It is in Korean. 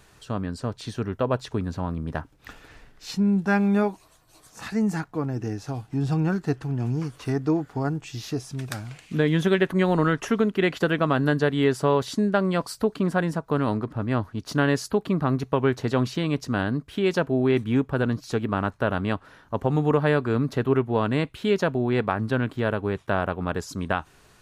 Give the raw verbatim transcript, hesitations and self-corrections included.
하면서 지수를 떠받치고 있는 상황입니다. 신당역 살인사건에 대해서 윤석열 대통령이 제도 보완 지시했습니다. 네, 윤석열 대통령은 오늘 출근길에 기자들과 만난 자리에서 신당역 스토킹 살인사건을 언급하며 이 지난해 스토킹 방지법을 제정 시행했지만 피해자 보호에 미흡하다는 지적이 많았다라며 어, 법무부로 하여금 제도를 보완해 피해자 보호에 만전을 기하라고 했다라고 말했습니다.